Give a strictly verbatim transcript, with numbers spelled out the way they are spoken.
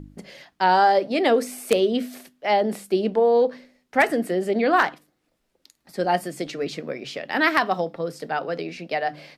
uh, you know, safe and stable presences in your life. So that's a situation where you should. And I have a whole post about whether you should get a